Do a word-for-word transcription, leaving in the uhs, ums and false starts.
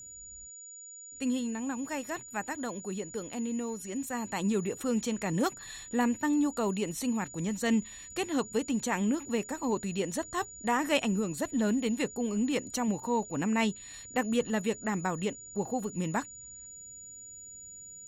Tình hình nắng nóng gay gắt và tác động của hiện tượng El Nino diễn ra tại nhiều địa phương trên cả nước, làm tăng nhu cầu điện sinh hoạt của nhân dân, kết hợp với tình trạng nước về các hồ thủy điện rất thấp đã gây ảnh hưởng rất lớn đến việc cung ứng điện trong mùa khô của năm nay, đặc biệt là việc đảm bảo điện của khu vực miền Bắc.